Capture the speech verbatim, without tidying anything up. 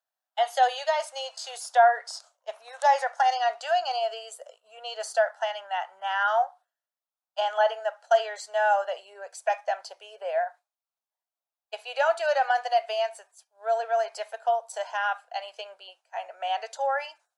And so you guys need to start, if you guys are planning on doing any of these, you need to start planning that now and letting the players know that you expect them to be there. If you don't do it a month in advance, it's really, really difficult to have anything be kind of mandatory.